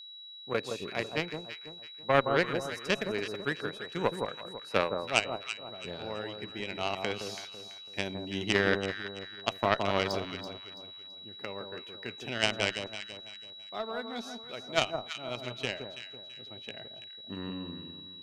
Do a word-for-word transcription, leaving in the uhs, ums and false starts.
which I think Barbarigmas is typically is a precursor to a fart. So, Right, right. yeah. Or you could be in an office and you hear a fart noise and your coworker could turn around and be like, Barbarigmas? Like, no, no, that's my chair. That's my chair. Mm.